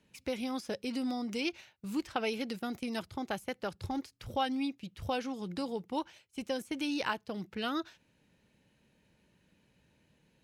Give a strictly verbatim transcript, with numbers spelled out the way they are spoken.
L'expérience est demandée. Vous travaillerez de vingt et une heures trente à sept heures trente, trois nuits puis trois jours de repos. C'est un C D I à temps plein.